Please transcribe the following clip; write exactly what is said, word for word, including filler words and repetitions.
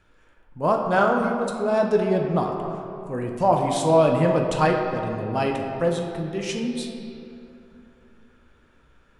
But now he was glad that he had not, for he thought he saw in him a type that in the light of present conditions